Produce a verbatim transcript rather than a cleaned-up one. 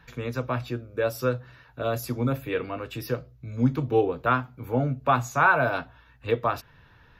clientes a partir dessa uh, segunda-feira. Uma notícia muito boa, tá? Vão passar a repassar